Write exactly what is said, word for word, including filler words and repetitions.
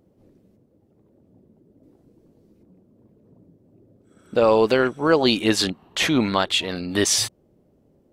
Though there really isn't too much in this